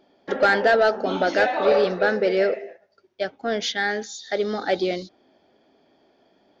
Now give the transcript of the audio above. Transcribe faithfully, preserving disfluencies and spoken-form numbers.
Abanyarwanda bagombaga kuririmba mbere ya Konshens harimo Allioni